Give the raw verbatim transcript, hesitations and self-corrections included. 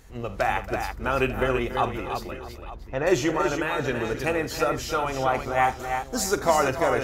in the back that's mounted very obviously. And as you might imagine, with a ten inch sub showing like that, this is a car that's got a